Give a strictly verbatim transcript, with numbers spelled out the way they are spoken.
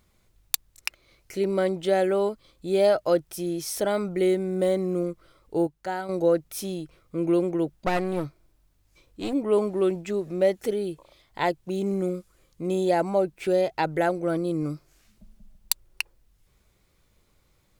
Kilimanjaro ye oti sramblemenu oka ngoti nglonglo kpanyo inglonglo ju metri akpinu ni yamochwe ablangloninu